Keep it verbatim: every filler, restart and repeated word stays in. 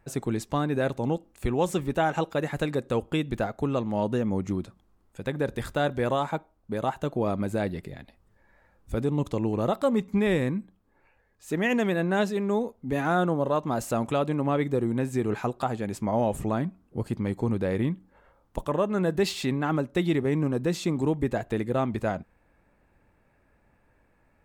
الكلاسيكو الإسباني داير تنط في الوصف بتاع الحلقة دي حتلقى التوقيت بتاع كل المواضيع موجودة، فتقدر تختار براحتك براحتك ومزاجك يعني. فدي النقطة الأولى. رقم اثنين، سمعنا من الناس إنه بيعانوا مرات مع الساوند كلاود إنه ما بيقدروا ينزلوا الحلقة عشان يسمعوها أوفلاين وقت ما يكونوا دايرين، فقررنا ندشن نعمل تجربة إنه ندشن جروب بتاع التليجرام بتاعنا.